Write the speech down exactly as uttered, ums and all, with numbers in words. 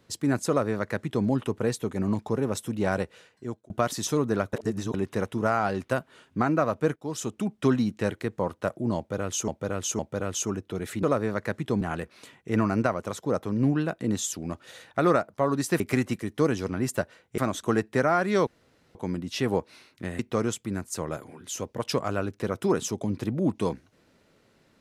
Spinazzola aveva capito molto presto che non occorreva studiare e occuparsi solo della letteratura alta, ma andava percorso tutto l'iter che porta un'opera al suo, opera al suo, opera al suo lettore finale. L'aveva capito male e non andava trascurato nulla e nessuno. Allora Paolo Di Stefano, critico, scrittore, giornalista e fanosco letterario, come dicevo, eh, Vittorio Spinazzola, il suo approccio alla letteratura, il suo contributo